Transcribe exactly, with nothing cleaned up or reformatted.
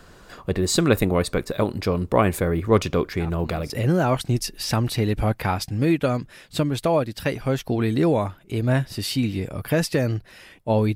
I did a similar thing where I spoke to Elton John, Brian Ferry, Roger Daltrey and Noel Gallagher. Et andet afsnit, samtale-podcasten Mødt Om, som består af de tre højskoleelever, Emma, Cecilie og Christian. Og i